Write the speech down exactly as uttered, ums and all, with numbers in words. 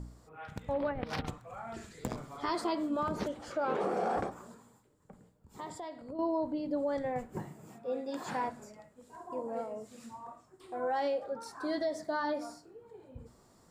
Oh wait. Hashtag monster truck. Hashtag who will be the winner in the chat below. Alright, let's do this, guys.